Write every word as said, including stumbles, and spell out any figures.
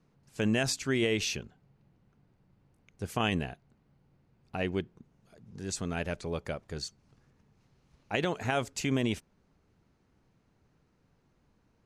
Fenestriation. Define that. I would, this one I'd have to look up because I don't have too many